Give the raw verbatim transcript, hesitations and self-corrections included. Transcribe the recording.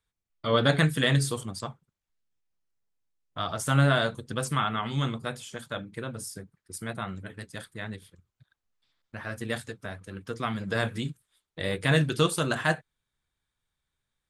هو ده كان في العين السخنة صح؟ آه، اصل انا كنت بسمع، انا عموما ما طلعتش يخت قبل كده، بس كنت سمعت عن رحلة يخت يعني في رحلات اليخت بتاعت اللي بتطلع من دهب دي. آه، كانت بتوصل لحد